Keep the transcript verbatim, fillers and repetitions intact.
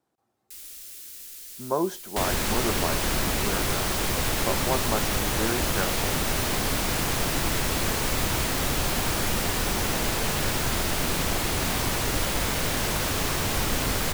Most ride motorbikes with wear belts, but one must be very careful.